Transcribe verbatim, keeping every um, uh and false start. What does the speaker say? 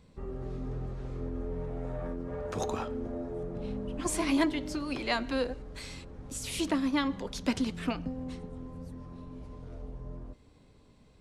Pourquoi? J'en sais rien du tout, il est un peu... Il suffit d'un rien pour qu'il pète les plombs.